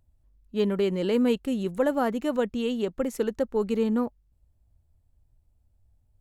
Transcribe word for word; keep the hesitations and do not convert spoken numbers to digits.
என்னுடைய நிலைமைக்கு இவ்வளவு அதிக வட்டியை எப்படி செலுத்தப் போகிறேனோ!